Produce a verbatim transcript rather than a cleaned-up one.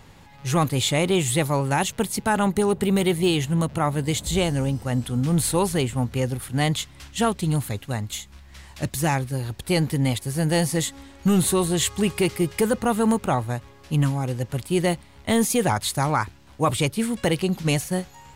João Teixeira e José Valadares participaram pela primeira vez numa prova deste género, enquanto Nuno Sousa e João Pedro Fernandes já o tinham feito antes. Apesar de repetente nestas andanças, Nuno Sousa explica que cada prova é uma prova e na hora da partida a ansiedade está lá. O objetivo para quem começa